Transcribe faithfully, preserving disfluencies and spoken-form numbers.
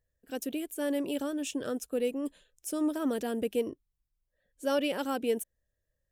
gratuliert seinem iranischen Amtskollegen zum Ramadan-Beginn. Saudi-Arabiens